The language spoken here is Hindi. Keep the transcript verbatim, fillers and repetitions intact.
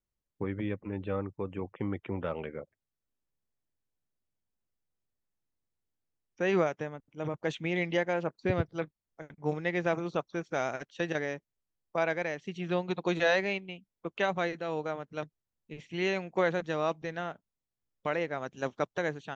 कोई भी अपने जान को जोखिम में क्यों डालेगा। सही बात है। मतलब अब कश्मीर इंडिया का सबसे मतलब घूमने के हिसाब से तो सबसे सा- अच्छी जगह है। पर अगर ऐसी चीजें होंगी तो कोई जाएगा ही नहीं, तो क्या फायदा होगा मतलब। इसलिए उनको ऐसा जवाब देना पड़ेगा। मतलब कब तक ऐसे